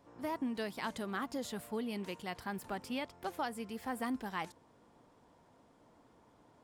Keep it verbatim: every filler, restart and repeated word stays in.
werden durch automatische Folienwickler transportiert, bevor sie die versandbereit